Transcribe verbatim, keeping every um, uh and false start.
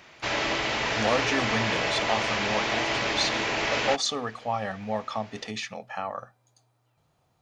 Larger windows offer more accuracy, but also require more computational power.